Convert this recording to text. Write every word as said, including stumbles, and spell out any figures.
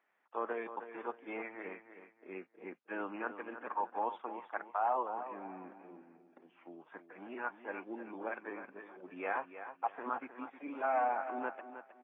sobre el costero que es eh, eh, eh, predominantemente rocoso y escarpado en, en su cercanía hacia algún lugar de, de seguridad, hace más difícil la, una, una